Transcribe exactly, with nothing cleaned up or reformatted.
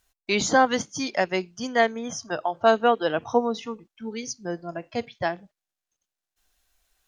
Il s'investit avec dynamisme en faveur de la promotion du tourisme dans la capitale.